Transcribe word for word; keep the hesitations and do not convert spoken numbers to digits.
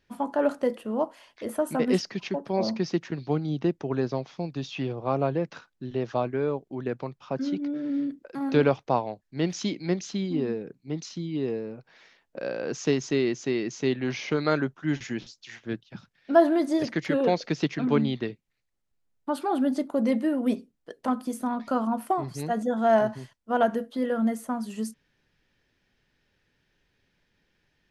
enfants qu'à leur tête, tu vois. Et ça, ça Mais me choque est-ce que tu pas penses trop. que c'est une bonne idée pour les enfants de suivre à la lettre les valeurs ou les bonnes pratiques Hum, de hum, leurs parents? Même si, même si, hum. euh, même si euh, euh, c'est, c'est, c'est, c'est le chemin le plus juste, je veux dire. Bah, je me Est-ce dis que tu que, penses que c'est une bonne hum, idée? franchement, je me dis qu'au début, oui, tant qu'ils sont encore enfants, Mhm, c'est-à-dire, euh, mhm. voilà, depuis leur naissance